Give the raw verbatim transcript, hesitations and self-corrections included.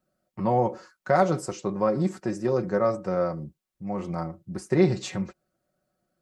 Но кажется, что два if-то сделать гораздо можно быстрее, чем